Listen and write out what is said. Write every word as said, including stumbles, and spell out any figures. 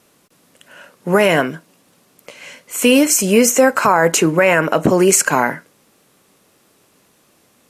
Ram. Thieves used their car to ram a police car.